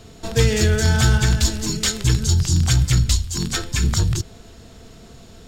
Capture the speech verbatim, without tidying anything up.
their eyes.